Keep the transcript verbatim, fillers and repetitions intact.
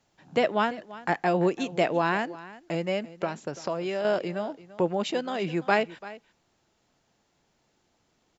That one I, I will eat that one, and then plus the soya, you know, promotion. Or if you buy